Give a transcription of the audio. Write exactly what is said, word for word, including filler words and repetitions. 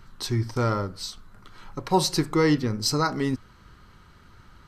two thirds. A positive gradient, so that means